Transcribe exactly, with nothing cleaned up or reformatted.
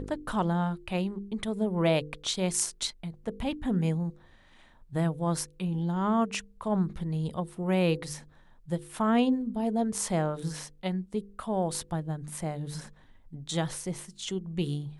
The collar came into the rag chest at the paper mill. There was a large company of rags, the fine by themselves and the coarse by themselves, just as it should be.